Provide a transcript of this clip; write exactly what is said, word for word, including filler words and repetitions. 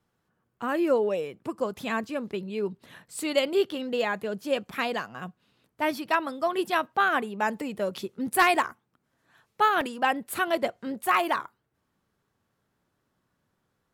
哎呦喂，不过听众朋友，虽然你已经掠到这个歹人啊，但是甲问讲你这百二万对倒去，毋知啦。百二万藏诶着毋知啦。